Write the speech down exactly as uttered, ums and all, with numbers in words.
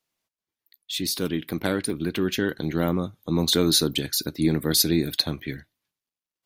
She studied comparative literature and drama, amongst other subjects, at the University of Tampere.